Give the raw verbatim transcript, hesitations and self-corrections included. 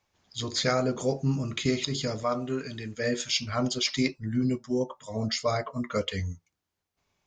Soziale Gruppen und kirchlicher Wandel in den welfischen Hansestädten Lüneburg, Braunschweig und Göttingen.